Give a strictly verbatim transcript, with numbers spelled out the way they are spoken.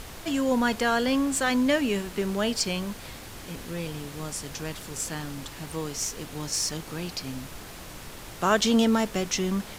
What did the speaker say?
Are you all, my darlings? I know you have been waiting. It really was a dreadful sound. Her voice, it was so grating. Barging in my bedroom,